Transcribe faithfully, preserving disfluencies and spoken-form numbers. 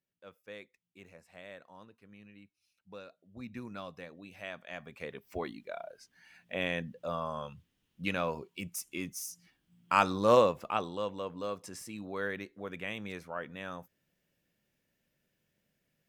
effect it has had on the community, but we do know that we have advocated for you guys. And um, you know, it's it's I love, I love, love, love to see where it where the game is right now.